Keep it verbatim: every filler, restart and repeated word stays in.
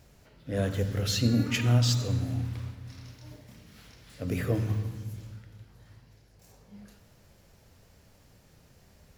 Já tě prosím, uč nás tomu, abychom